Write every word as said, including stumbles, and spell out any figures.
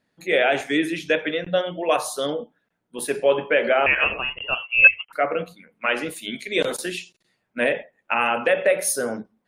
que é, às vezes, dependendo da angulação, você pode pegar ficar branquinho. Mas, enfim, em crianças, né, a detecção